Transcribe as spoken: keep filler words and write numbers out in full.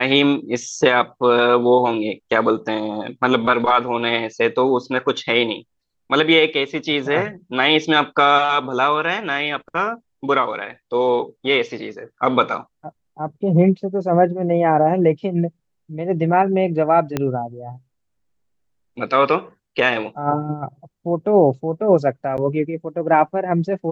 कहीं इससे आप अ, वो होंगे, क्या बोलते हैं, मतलब बर्बाद होने से तो उसमें कुछ है ही नहीं। मतलब ये एक ऐसी चीज है, हाँ। ना ही इसमें आपका भला हो रहा है ना ही आपका बुरा हो रहा है, तो ये ऐसी चीज है। अब बताओ। आ- आपके हिंट से तो समझ में नहीं आ रहा है, लेकिन मेरे दिमाग में एक जवाब जरूर आ गया है। बताओ तो, क्या है वो? आ, फोटो फोटो हो सकता है वो, क्योंकि फोटोग्राफर हमसे